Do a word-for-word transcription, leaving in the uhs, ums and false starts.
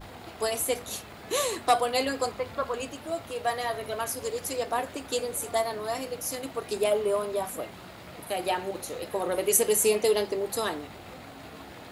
Puede ser que, para ponerlo en contexto político, que van a reclamar sus derechos y aparte quieren citar a nuevas elecciones porque ya el León ya fue. O sea, ya mucho. Es como repetirse presidente durante muchos años.